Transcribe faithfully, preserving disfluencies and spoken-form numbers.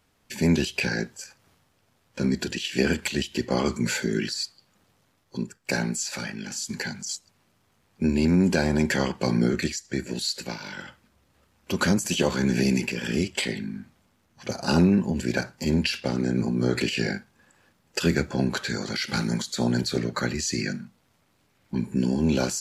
Geschwindigkeit, damit du dich wirklich geborgen fühlst und ganz fallen lassen kannst. Nimm deinen Körper möglichst bewusst wahr. Du kannst dich auch ein wenig regeln oder an- und wieder entspannen, um mögliche Triggerpunkte oder Spannungszonen zu lokalisieren. Und nun lass